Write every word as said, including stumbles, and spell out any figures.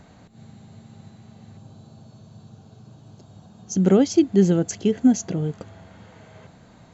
сбросить до заводских настроек